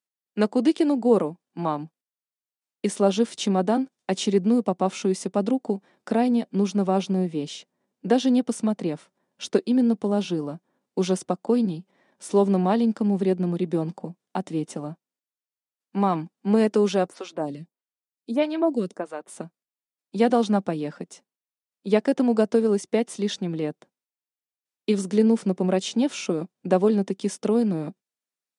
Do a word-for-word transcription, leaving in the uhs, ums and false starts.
На Кудыкину гору, мам. И сложив в чемодан очередную попавшуюся под руку крайне нужно важную вещь, даже не посмотрев, что именно положила, уже спокойней, словно маленькому вредному ребенку, ответила. Мам, мы это уже обсуждали. Я не могу отказаться. Я должна поехать. Я к этому готовилась пять с лишним лет. И взглянув на помрачневшую, довольно-таки стройную